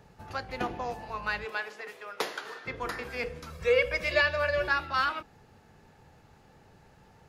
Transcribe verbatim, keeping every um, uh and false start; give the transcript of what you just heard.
പത്തിനൊപ്പം മത്സരിച്ചുകൊണ്ട് കുത്തി പൊട്ടിച്ച് ജയിപ്പിച്ചില്ല എന്ന് പറഞ്ഞുകൊണ്ട് ആ പാവം